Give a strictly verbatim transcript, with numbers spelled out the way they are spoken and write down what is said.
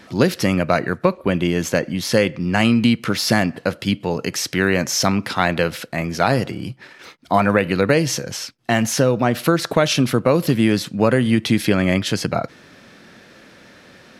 lifting about your book, Wendy, is that you say ninety percent of people experience some kind of anxiety on a regular basis. And so my first question for both of you is, what are you two feeling anxious about?